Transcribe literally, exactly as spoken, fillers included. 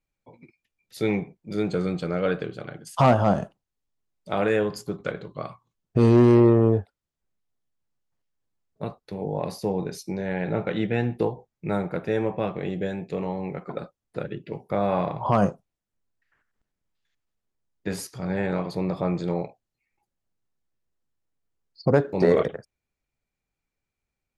ずん、ずんちゃずんちゃ流れてるじゃないですか。はいはい。あれを作ったりとか、へえ。あとはそうですね、なんかイベント、なんかテーマパークのイベントの音楽だったりとか、はい。ですかね、なんかそんな感じのそれっものがありて、ます。